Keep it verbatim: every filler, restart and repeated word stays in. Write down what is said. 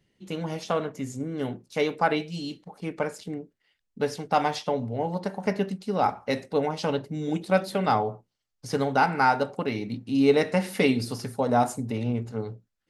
E tem um restaurantezinho que aí eu parei de ir porque parece que parece que não tá mais tão bom. Eu vou ter qualquer dia eu tenho que ir lá. É tipo é um restaurante muito tradicional. Você não dá nada por ele. E ele é até feio se você for olhar assim dentro.